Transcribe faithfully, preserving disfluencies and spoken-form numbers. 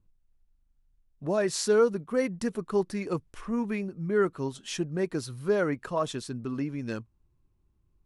Why, sir, the great difficulty of proving miracles should make us very cautious in believing them.